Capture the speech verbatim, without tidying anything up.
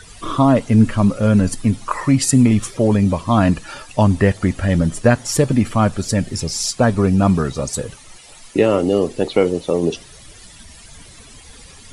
high-income earners increasingly falling behind on debt repayments. That seventy-five percent is a staggering number, as I said. Yeah, no, thanks for having us on, Mister